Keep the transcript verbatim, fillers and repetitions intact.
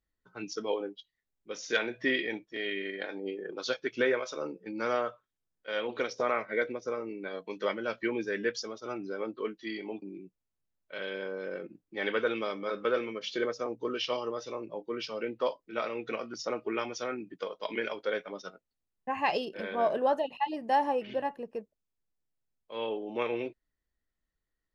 هنسيبها اورنج. بس يعني انت انت يعني نصيحتك ليا مثلا ان انا آه، ممكن استغنى عن حاجات مثلا كنت بعملها في يومي زي اللبس مثلا، زي ما انت قلتي. ممكن آه، يعني بدل ما ما- بدل ما بشتري مثلا كل شهر مثلا او كل شهرين طقم، لا انا ممكن اقضي السنه كلها مثلا بطقمين او ثلاثه مثلا. ده حقيقي، ما هو اه. الوضع الحالي ده هيجبرك لكده. آه، وم-